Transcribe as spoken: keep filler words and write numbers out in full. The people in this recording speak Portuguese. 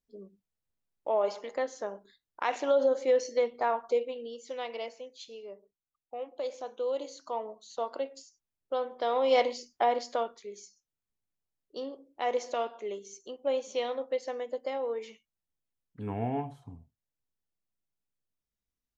Ó, explicação. A filosofia ocidental teve início na Grécia Antiga, com pensadores como Sócrates, Platão e Aristóteles, In, Aristóteles, influenciando o pensamento até hoje. Nossa.